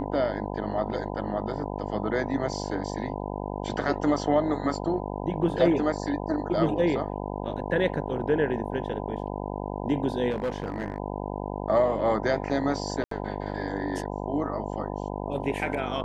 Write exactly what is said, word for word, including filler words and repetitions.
انت انت المعادله انت المعادلات التفاضليه دي ماس ثلاثة. مش انت خدت ماس واحد وماس اتنين؟ دي خدت الجزئيه ماس ثلاثة الترم دي الاول الجزئيه صح؟ اه الثانيه كانت اوردينري ديفرنشال ايكويشن، دي الجزئيه بارشل. تمام. اه اه دي هتلاقي ماس اربعة او خمسة. اه دي حاجه اه